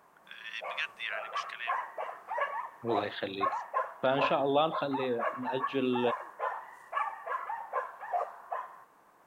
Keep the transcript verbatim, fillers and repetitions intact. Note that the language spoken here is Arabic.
بجد يعني مش كلام. الله يخليك. فإن شاء الله نخلي نأجل